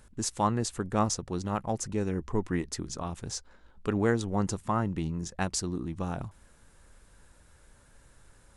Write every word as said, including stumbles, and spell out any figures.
This fondness for gossip was not altogether appropriate to his office, but where is one to find beings absolutely vile?